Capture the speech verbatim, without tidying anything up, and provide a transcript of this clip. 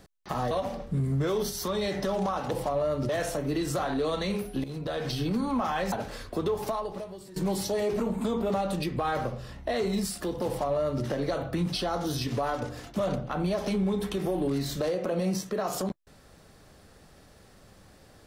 Ai, ó, meu sonho é ter uma... Tô falando dessa grisalhona, hein? Linda demais, cara. Quando eu falo pra vocês, meu sonho é ir pra um campeonato de barba. É isso que eu tô falando, tá ligado? Penteados de barba. Mano, a minha tem muito que evoluir. Isso daí é pra minha inspiração.